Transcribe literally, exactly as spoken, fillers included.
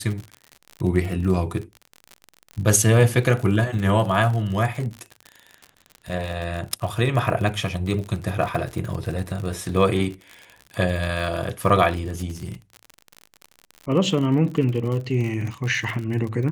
وبيحلوها وكده. بس هي الفكرة كلها ان هو معاهم واحد. آه او خليني ما احرقلكش عشان دي ممكن تحرق حلقتين او ثلاثة، بس اللي هو ايه، آه اتفرج عليه لذيذ يعني. خلاص انا ممكن دلوقتي اخش احمله كده